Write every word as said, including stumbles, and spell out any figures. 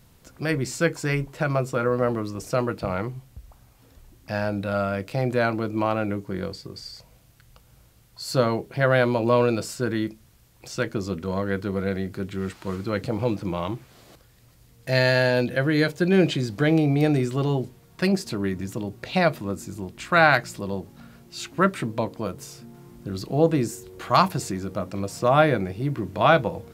maybe six, eight, ten months later, I remember it was the summertime, and uh, I came down with mononucleosis. So here I am alone in the city, sick as a dog. I do what any good Jewish boy would do. I came home to Mom, and every afternoon she's bringing me in these little things to read, these little pamphlets, these little tracts, little scripture booklets. There's all these prophecies about the Messiah and the Hebrew Bible.